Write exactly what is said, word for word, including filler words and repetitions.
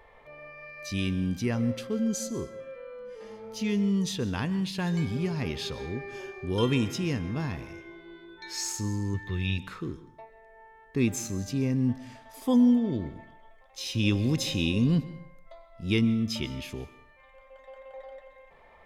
锦江春色，君是南山一爱守，我为剑外思归客。对此间风物岂无情？殷勤说。